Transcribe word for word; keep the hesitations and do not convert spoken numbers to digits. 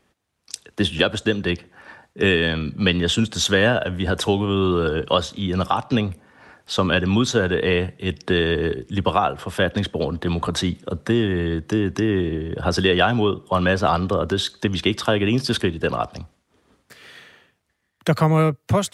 Det synes jeg bestemt ikke. Øh, men jeg synes desværre, at vi har trukket øh, os i en retning, som er det modsatte af et øh, liberalt forfatningsbårent demokrati. Og det, det, det harcelerer jeg imod, og en masse andre, og det, det, vi skal ikke trække et eneste skridt i den retning. Der kommer post